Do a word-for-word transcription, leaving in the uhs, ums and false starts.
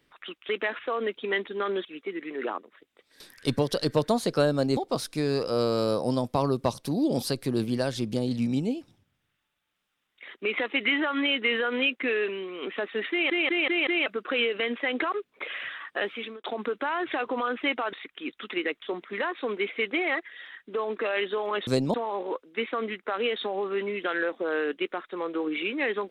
Toutes les personnes qui maintenant ne sont de l'une garde en fait. Et, pour, et pourtant c'est quand même un événement parce que euh, on en parle partout, on sait que le village est bien illuminé. Mais ça fait des années, des années que ça se fait, à peu près vingt-cinq ans, euh, si je ne me trompe pas. Ça a commencé par ce qui, toutes les actes ne sont plus là, sont décédées, hein. Donc elles, ont, elles sont descendues de Paris, elles sont revenues dans leur euh, département d'origine, elles ont